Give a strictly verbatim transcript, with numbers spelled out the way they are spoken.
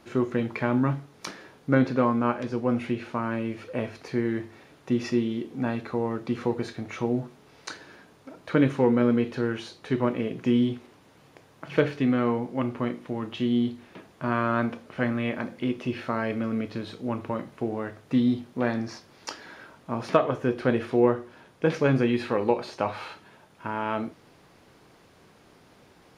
full frame camera. Mounted on that is a one thirty-five f two D C Nikkor defocus control, twenty-four millimeter two point eight D, fifty millimeter one point four G, and finally an eighty-five millimeter one point four D lens. I'll start with the twenty-four. This lens I use for a lot of stuff. Um,